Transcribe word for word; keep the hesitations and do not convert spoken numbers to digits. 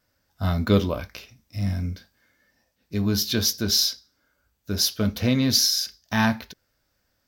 uh, good luck. And it was just this, this spontaneous act